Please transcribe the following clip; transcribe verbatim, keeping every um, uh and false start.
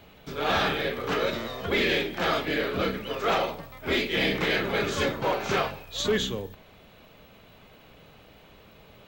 My neighborhood, we didn't come here looking for trouble. We came here with a Super Bowl show. Cecil.